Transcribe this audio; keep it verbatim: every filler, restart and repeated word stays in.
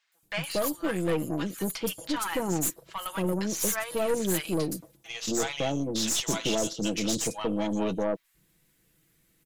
Basal lightning with the teak giants following Australia's lead. The Australian situation is an interesting one whereby